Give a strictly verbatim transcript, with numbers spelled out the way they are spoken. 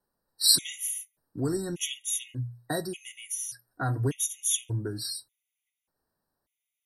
Smith, William Johnson, Eddie Minnis, and Winston Saunders.